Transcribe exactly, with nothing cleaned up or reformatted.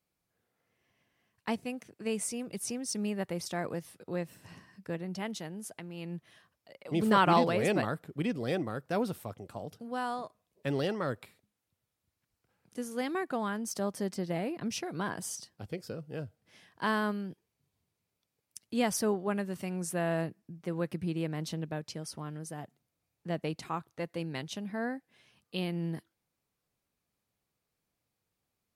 I think they seem, it seems to me that they start with, with good intentions. I mean, I mean not fuck, we always, did Landmark. But we did Landmark. That was a fucking cult. Well, and Landmark. Does Landmark go on still to today? I'm sure it must. I think so. Yeah. Um, yeah. So one of the things that the Wikipedia mentioned about Teal Swan was that, that they talked, that they mention her in